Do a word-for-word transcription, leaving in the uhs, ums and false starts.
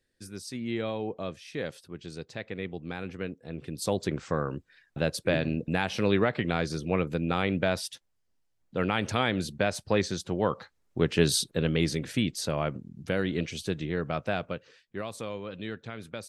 is the C E O of Shift, which is a tech-enabled management and consulting firm that's been nationally recognized as one of the nine best, or nine times best places to work, which is an amazing feat. So I'm very interested to hear about that. But you're also a New York Times best